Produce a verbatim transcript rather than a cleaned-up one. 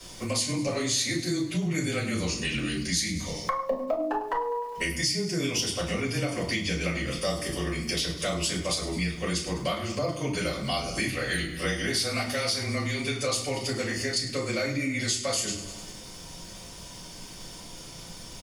Información para hoy, siete de octubre del año dos mil veinticinco. veintisiete de los españoles de la Flotilla de la Libertad que fueron interceptados el pasado miércoles por varios barcos de la Armada de Israel regresan a casa en un avión de transporte del Ejército del Aire y el Espacio.